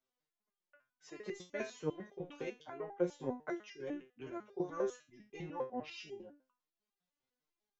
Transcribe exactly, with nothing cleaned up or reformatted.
Cette espèce se rencontrait à l'emplacement actuel de la province du Henan en Chine.